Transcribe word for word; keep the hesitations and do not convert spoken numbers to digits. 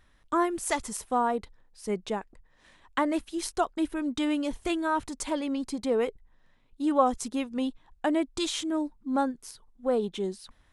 "I'm satisfied," said Jack, "and if you stop me from doing a thing after telling me to do it, you are to give me an additional month's wages."